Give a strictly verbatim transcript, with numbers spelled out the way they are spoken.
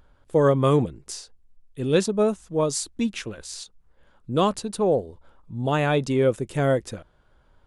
For a moment, Elizabeth was speechless. Not at all my idea of the character.